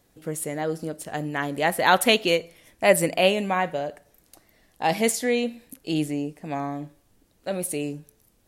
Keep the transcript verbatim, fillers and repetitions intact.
percent. That was me up to a ninety. I said, I'll take it. That's an A in my book. Uh, history, easy. Come on. Let me see.